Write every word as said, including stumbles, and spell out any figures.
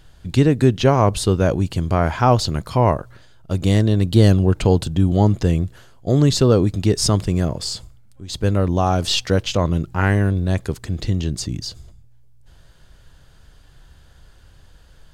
get a good job so that we can buy a house and a car. Again and again, we're told to do one thing only so that we can get something else. We spend our lives stretched on an iron neck of contingencies.